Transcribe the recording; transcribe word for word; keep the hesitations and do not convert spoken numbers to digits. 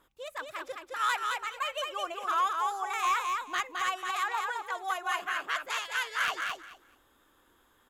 ที่สำคัญคือตอนนี้มันไม่ได้อยู่ในท้องกูแล้วมันไปแล้วแล้วมึงจะโวยวายหาพระแสงอะไร